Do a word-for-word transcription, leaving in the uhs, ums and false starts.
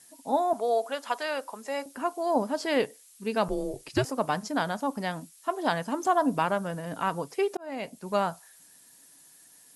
어 뭐 그래도 다들 검색하고 사실 우리가 뭐 기자 수가 많지는 않아서 그냥 사무실 안에서 한 사람이 말하면은 아 뭐 트위터에 누가